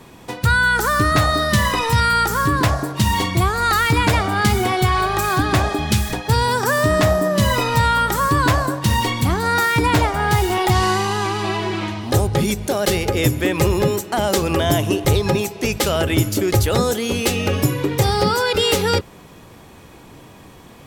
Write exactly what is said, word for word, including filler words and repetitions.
एबे मु आउ नाही एमिति करिछु चोरी।